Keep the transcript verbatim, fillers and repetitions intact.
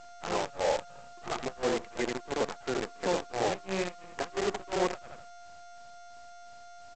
あの、まあ、向こうに来ていることがするんですけども、だけど子供だから、